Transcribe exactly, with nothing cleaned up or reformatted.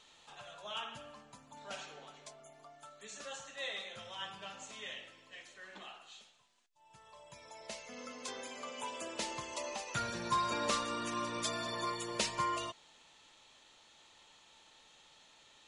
and a Aladdin pressure washer. Visit us today at aladdin dot c a. Thanks very much.